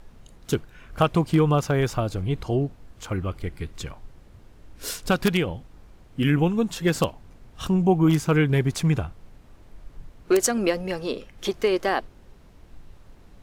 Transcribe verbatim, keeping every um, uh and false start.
즉 가토 기요마사의 사정이 더욱 절박했겠죠. 자, 드디어 일본군 측에서 항복 의사를 내비칩니다. 의정 몇 명이 기때에다